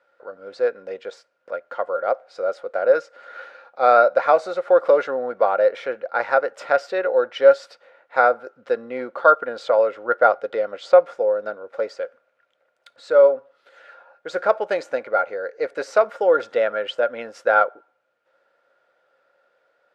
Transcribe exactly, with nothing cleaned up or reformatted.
removes it, and they just like cover it up. So that's what that is. Uh, the house is a foreclosure when we bought it. Should I have it tested or just have the new carpet installers rip out the damaged subfloor and then replace it? So there's a couple things to think about here. If the subfloor is damaged, that means that